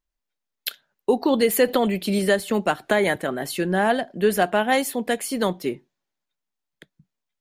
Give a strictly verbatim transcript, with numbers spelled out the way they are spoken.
Au cours des sept ans d'utilisation par Thai International, deux appareils sont accidentés.